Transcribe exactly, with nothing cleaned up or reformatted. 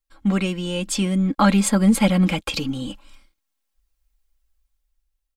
모래 위에 지은 어리석은 사람 같으리니